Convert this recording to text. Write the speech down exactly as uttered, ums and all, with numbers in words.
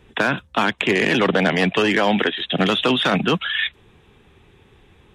a que el ordenamiento diga, hombre, si usted no lo está usando,